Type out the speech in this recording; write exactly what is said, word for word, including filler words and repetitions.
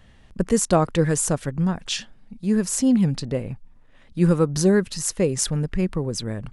But this doctor has suffered much. You have seen him today. You have observed his face when the paper was read.